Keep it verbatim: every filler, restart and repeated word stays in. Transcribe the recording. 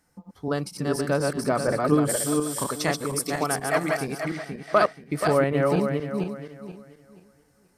plenty to discuss. We got Veracruz, Coca Champions, Tijuana, everything. But before anything,